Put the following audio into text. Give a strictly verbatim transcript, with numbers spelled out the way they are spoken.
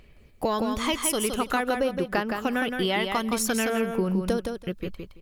কম ঠাইত চলি থকাৰ বাবে দোকানখনৰ এয়াৰ কণ্ডিচনাৰৰ গোন্ধটোত